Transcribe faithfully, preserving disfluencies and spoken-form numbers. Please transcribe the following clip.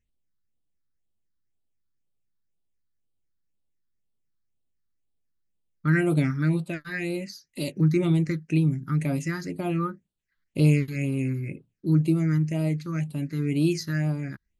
Bueno, lo que más me gusta es eh, últimamente el clima, aunque a veces hace calor, eh, últimamente ha hecho bastante brisa,